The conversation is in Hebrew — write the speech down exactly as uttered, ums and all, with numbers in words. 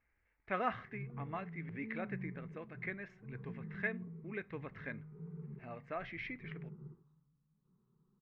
טרחתי, עמלתי והקלטתי את הרצאות הכנס לטובתכם ולטובתכן. ההרצאה השישית יש לפרוטוקול.